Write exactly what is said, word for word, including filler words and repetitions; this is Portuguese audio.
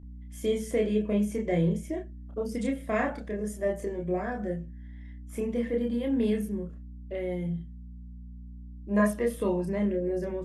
Se isso seria coincidência, ou se de fato, pela cidade ser nublada, se interferiria mesmo é, nas pessoas, né, nas emoções.